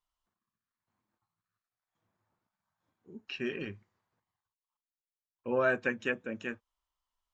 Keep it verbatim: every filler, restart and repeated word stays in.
Ok. Ouais, t'inquiète, t'inquiète.